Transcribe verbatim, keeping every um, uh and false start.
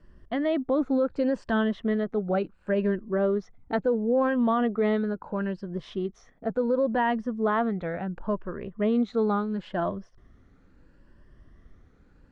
And they both looked in astonishment at the white, fragrant rose, at the worn monogram in the corners of the sheets, at the little bags of lavender and potpourri ranged along the shelves.